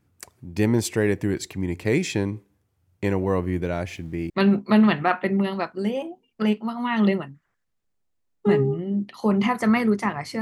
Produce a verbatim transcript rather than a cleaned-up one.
demonstrated through its communication in a worldview that I should be. มันมันเหมือนแบบเป็นเมืองแบบเล็กเล็กมากๆเลยเหมือนเหมือนคนแทบจะไม่รู้จักอะเชื่อ